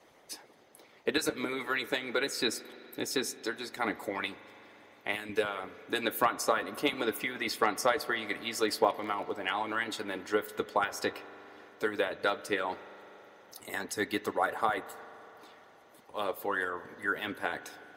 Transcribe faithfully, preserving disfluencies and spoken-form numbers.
It doesn't move or anything, but it's just, it's just, they're just kind of corny. And uh, then the front sight, it came with a few of these front sights where you could easily swap them out with an Allen wrench and then drift the plastic through that dovetail and to get the right height uh, for your, your impact.